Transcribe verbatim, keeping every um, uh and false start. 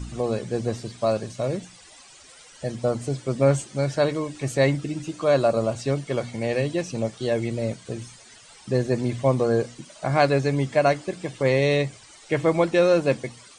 lo de, desde sus padres, ¿sabes? Entonces, pues no es, no es algo que sea intrínseco de la relación que lo genere ella, sino que ya viene, pues, desde mi fondo, de, ajá, desde mi carácter que fue, que fue moldeado desde, pe-